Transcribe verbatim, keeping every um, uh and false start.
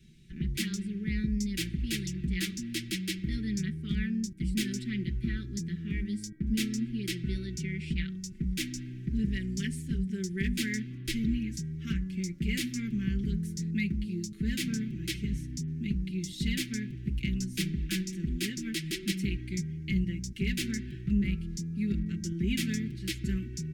My pals around, never feeling doubt. Building my farm, there's no time to pout. With the harvest moon, hear the villagers shout. Living west of the river, Penny's hot caregiver. My looks make you quiver, my kiss make you shiver. Like Amazon, I deliver, a taker and a giver. I'll make you a believer, just don't